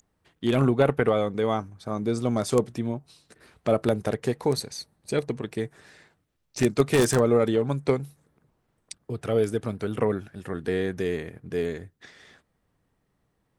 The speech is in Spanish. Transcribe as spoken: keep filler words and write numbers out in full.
Ir a un lugar, pero ¿a dónde vamos? ¿A dónde es lo más óptimo para plantar qué cosas? ¿Cierto? Porque siento que se valoraría un montón otra vez de pronto el rol, el rol de, de, de,